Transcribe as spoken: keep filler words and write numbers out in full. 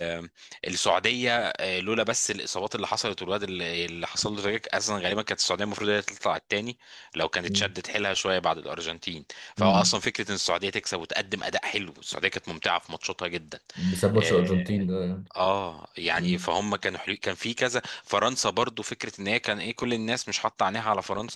السعوديه لولا بس الاصابات اللي حصلت والواد اللي اللي حصل له تراجيك، اصلا غالبا كانت السعوديه المفروض هي تطلع التاني لو كانت مم. شدت حيلها شويه بعد الارجنتين. فهو مم. اصلا فكره ان السعوديه تكسب وتقدم اداء حلو، السعوديه كانت ممتعه في ماتشاتها جدا. بسبب ماتش الارجنتين اه ده يعني. آه، يعني مم. فهم كانوا حلو، كان في كذا. فرنسا برضو فكره ان هي كان ايه، كل الناس مش حاطه عينيها على فرنسا